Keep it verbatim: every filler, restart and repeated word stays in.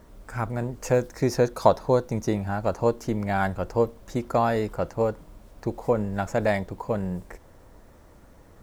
ครับงั้นเชิดคือเชิดขอโทษจริงๆฮะขอโทษทีมงานขอโทษพี่ก้อยขอโทษทุกคนนักแสดงทุกคน